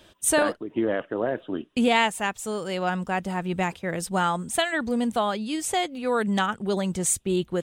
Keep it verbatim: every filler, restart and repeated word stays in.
So, back with you after last week. Yes, absolutely. Well, I'm glad to have you back here as well. Senator Blumenthal, you said you're not willing to speak with